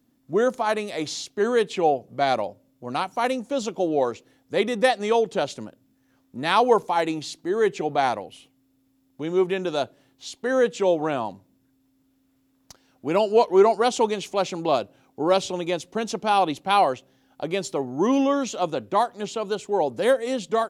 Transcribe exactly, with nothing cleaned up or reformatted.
We're fighting a spiritual battle. We're not fighting physical wars. They did that in the Old Testament. Now we're fighting spiritual battles. We moved into the spiritual realm. We don't, we don't wrestle against flesh and blood. We're wrestling against principalities, powers, against the rulers of the darkness of this world. There is darkness.